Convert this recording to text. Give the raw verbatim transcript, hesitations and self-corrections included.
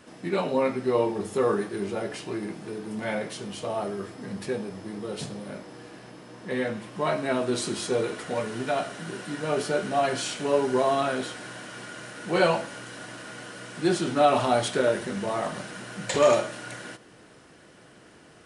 You don't want it to go over thirty. There's actually, the pneumatics inside are intended to be less than that. And right now this is set at twenty. You not, you notice that nice slow rise? Well, this is not a high static environment, but